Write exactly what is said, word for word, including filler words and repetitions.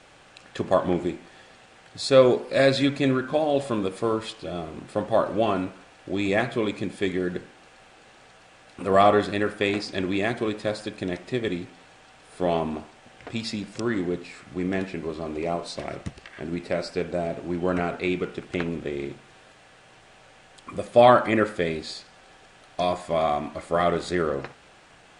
two-part movie. So as you can recall from the first, um, from part one, we actually configured the router's interface, and we actually tested connectivity from P C three, which we mentioned was on the outside, and we tested that we were not able to ping the the far interface of, um, of router zero.